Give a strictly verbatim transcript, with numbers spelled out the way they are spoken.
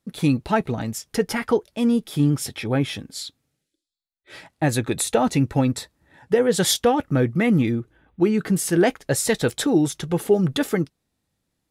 keying pipelines to tackle any keying situations. As a good starting point, there is a Start Mode menu where you can select a set of tools to perform different